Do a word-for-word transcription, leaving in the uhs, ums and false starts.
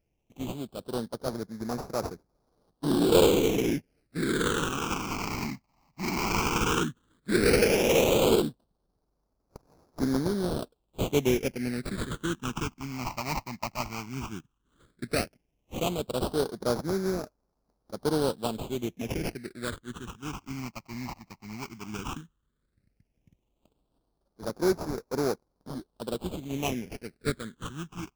звук, который он показывает на демонстрациях. Тем не менее, чтобы этому научиться, стоит начать именно с того, что он показывал внизу. Итак, самое простое упражнение, которого вам следует начать, чтобы у вас получился голос именно такой низкий, как у него, и бурлящий. Закройте рот и обратите внимание, что в этом звуке